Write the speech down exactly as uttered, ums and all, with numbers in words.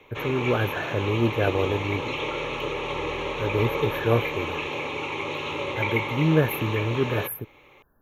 مثل او از همه جوانب می‌بود و بهش اشراف می‌داد و به این وسیله رو دست